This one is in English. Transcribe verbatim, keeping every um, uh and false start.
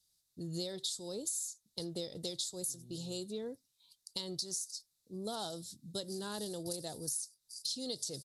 their choice and their, their choice of behavior, and just love, but not in a way that was punitive